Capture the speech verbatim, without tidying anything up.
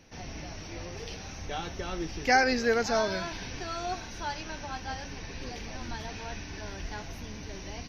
क्या क्या विश क्या विश देना चाहोगे? तो सॉरी मैं बहुत ज़्यादा थकी लग रही हूँ, हमारा बहुत टफ सीन चल रहा है।